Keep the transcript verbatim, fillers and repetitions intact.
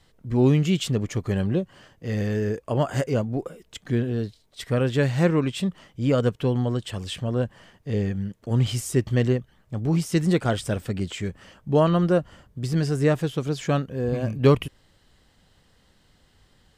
Bir oyuncu için de bu çok önemli. Ee, ama he, yani bu çıkaracağı her rol için iyi adapte olmalı, çalışmalı, e, onu hissetmeli. Ya bu hissedince karşı tarafa geçiyor. Bu anlamda bizim mesela ziyafet sofrası şu an e, dört